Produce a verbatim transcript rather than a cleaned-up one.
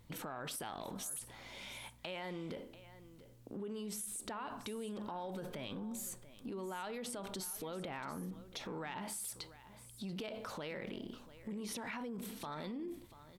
for ourselves. And when you stop doing all the things, you allow yourself to slow down, to rest, you get clarity. When you start having fun,